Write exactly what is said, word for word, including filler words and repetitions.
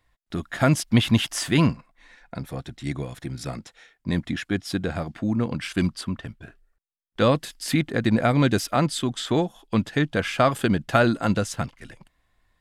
»Du kannst mich nicht zwingen«, antwortet Diego auf dem Sand, nimmt die Spitze der Harpune und schwimmt zum Tempel. Dort zieht er den Ärmel des Anzugs hoch und hält das scharfe Metall an das Handgelenk.